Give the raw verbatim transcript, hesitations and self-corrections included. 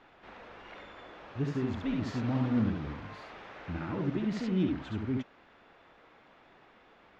This is B B C Morning in the Midlands. Now the B B C News with Richard.